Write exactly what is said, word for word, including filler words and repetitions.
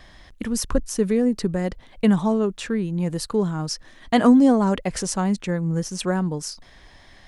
It was put severely to bed in a hollow tree near the schoolhouse, and only allowed exercise during Melissa's rambles.